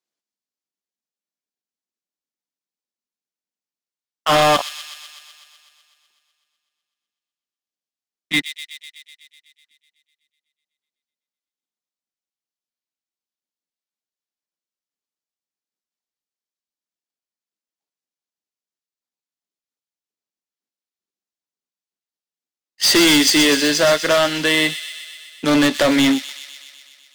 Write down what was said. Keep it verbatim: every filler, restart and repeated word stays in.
Uh, sí, sí, es esa grande donde también